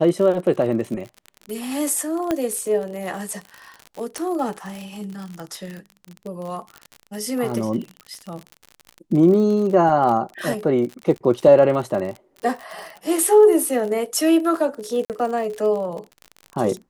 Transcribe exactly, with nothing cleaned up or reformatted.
最初はやっぱり大変ですね。ねえ、そうですよね。あ、じゃあ、音が大変なんだ、中国語は。初めあの、て知りました。耳がやはい。っぱり結構鍛えられましたね。あ、え、そうですよね。注意深く聞いとかないと、聞きはい。